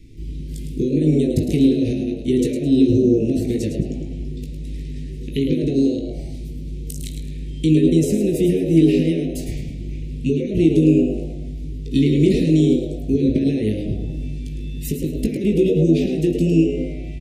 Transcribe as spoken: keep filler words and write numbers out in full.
ومن يتق الله يجعل له مخرجا. عباد الله، إن الإنسان في هذه الحياة معرض للمحن والبلايا، فقد تعرض له حاجة